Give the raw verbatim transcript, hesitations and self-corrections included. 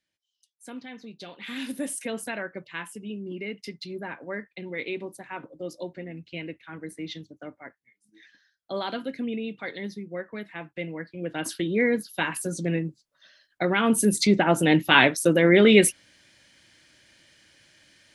sometimes we don't have the skill set or capacity needed to do that work, and we're able to have those open and candid conversations with our partners. A lot of the community partners we work with have been working with us for years. FAST has been in, around since two thousand five, so there really is